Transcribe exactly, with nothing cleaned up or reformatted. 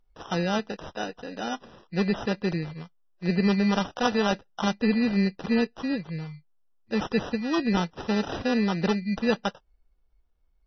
חיה את התודעה ודספריזм. Видимо, им рассказывать о туризме креативном. То есть сегодня совершенно другие